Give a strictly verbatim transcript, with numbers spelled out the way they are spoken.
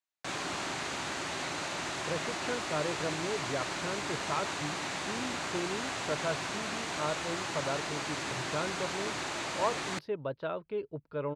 प्रशिक्षण कार्यक्रम में व्याख्यान के साथ ही फील्ड ट्रेनिंग तथा सीबीआरएन पदार्थों की पहचान करने और उनसे बचाव के उपकरणों